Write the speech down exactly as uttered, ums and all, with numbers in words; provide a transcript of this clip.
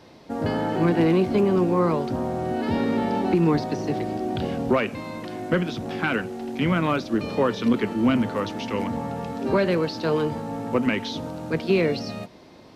More than anything in the world. Be more specific. Right. Maybe there's a pattern. Can you analyze the reports and look at when the cars were stolen? Where they were stolen. What makes? What years?